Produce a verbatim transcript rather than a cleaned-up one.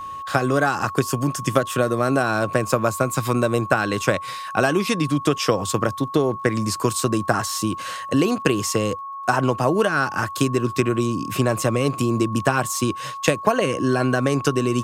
Allora a questo punto ti faccio una domanda, penso abbastanza fondamentale, cioè alla luce di tutto ciò, soprattutto per il discorso dei tassi, le imprese hanno paura a chiedere ulteriori finanziamenti, indebitarsi? Cioè qual è l'andamento delle richieste